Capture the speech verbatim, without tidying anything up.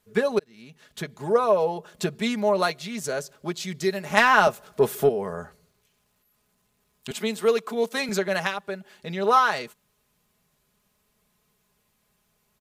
ability to grow, to be more like Jesus, which you didn't have before. Which means really cool things are going to happen in your life.